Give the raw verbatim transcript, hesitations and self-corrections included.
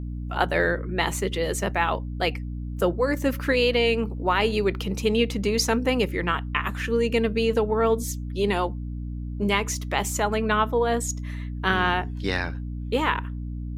other messages about like the worth of creating, why you would continue to do something if you're not actually going to be the world's, you know, next best-selling novelist. Uh, yeah. Yeah.